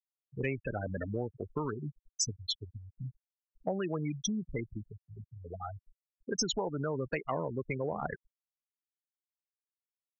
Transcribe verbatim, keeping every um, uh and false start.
It ain't that I'm in a mortal hurry, said Mister Johnson. Only when you do pay people for looking alive, it's as well to know that they are looking alive.